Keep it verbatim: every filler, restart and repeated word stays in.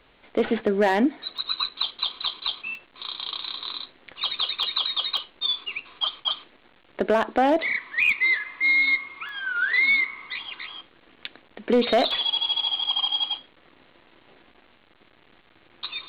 This is the wren. The blackbird. The blue tit.